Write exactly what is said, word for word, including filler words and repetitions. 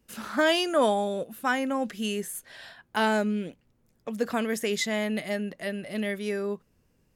final, final piece um, of the conversation and, and interview